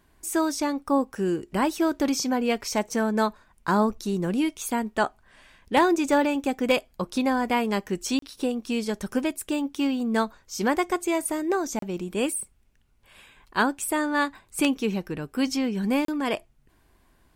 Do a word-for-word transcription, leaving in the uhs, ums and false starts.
ソーシャン航空代表取締役社長の青木則之さんと、ラウンジ常連客で沖縄大学地域研究所特別研究員の島田克也さんのおしゃべりです。青木さんはせんきゅうひゃくろくじゅうよねん生まれ。